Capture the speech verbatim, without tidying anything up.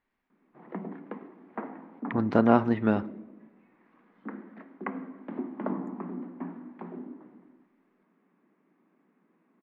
Und danach nicht mehr.